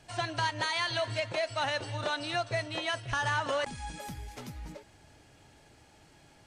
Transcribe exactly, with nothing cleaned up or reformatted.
नया लोग के, के कहे पुरानियों के नियत खराब हो।